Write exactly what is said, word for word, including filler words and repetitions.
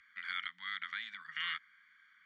heard a word of either of mm. her.